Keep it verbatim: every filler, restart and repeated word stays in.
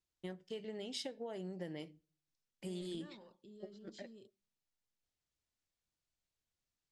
porque ele nem chegou ainda, né? É, E não, e a gente